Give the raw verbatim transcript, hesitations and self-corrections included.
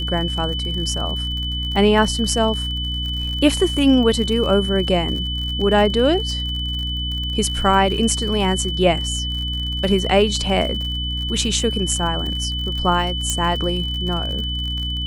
grandfather to himself, and he asked himself, if the thing were to do over again, would I do it? His pride instantly answered yes, but his aged head, which he shook in silence, replied sadly no.